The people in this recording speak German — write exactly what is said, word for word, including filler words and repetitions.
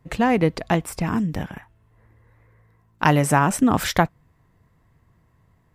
gekleidet als der andere. Alle saßen auf Stadt